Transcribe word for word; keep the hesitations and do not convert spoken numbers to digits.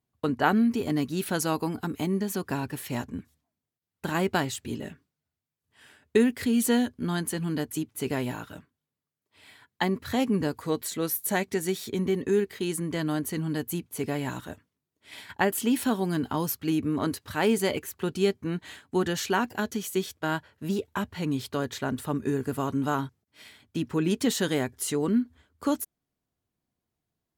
und dann die Energieversorgung am Ende sogar gefährden. Drei Beispiele. Ölkrise neunzehnhundertsiebziger Jahre. Ein prägender Kurzschluss zeigte sich in den Ölkrisen der neunzehnhundertsiebziger Jahre. Als Lieferungen ausblieben und Preise explodierten, wurde schlagartig sichtbar, wie abhängig Deutschland vom Öl geworden war. Die politische Reaktion? Kurz